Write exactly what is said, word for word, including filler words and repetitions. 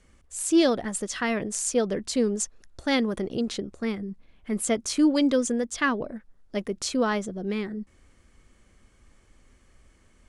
sealed as the tyrants sealed their tombs, planned with an ancient plan, and set two windows in the tower, like the two eyes of a man.